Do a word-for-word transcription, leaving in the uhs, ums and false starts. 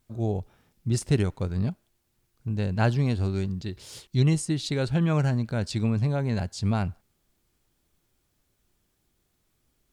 미스테리였거든요. 근데 나중에 저도 이제 유니스 씨가 설명을 하니까 지금은 생각이 났지만